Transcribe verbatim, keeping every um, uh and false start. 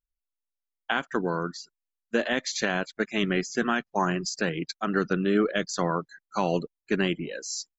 Afterwards, the XChat became a semi-client state under the new exarch called Gennadius.